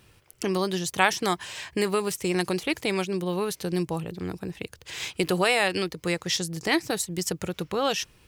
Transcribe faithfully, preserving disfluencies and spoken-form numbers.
Було дуже страшно не вивести її на конфлікт, і можна було вивести одним поглядом на конфлікт. І того я, ну, типу, якось ще з дитинства собі це протупила,